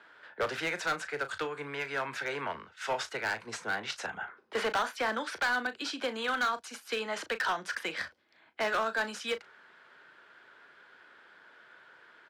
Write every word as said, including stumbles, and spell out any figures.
Radio vierundzwanzig-Redaktorin Miriam Freymann fasst das Ereignis noch einmal zusammen. Der Sebastian Nussbaumer ist in der Neonazi-Szene ein bekanntes Gesicht. Er organisiert